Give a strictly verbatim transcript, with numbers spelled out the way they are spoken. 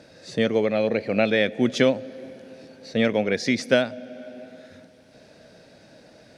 señor gobernador regional de Ayacucho, señor congresista,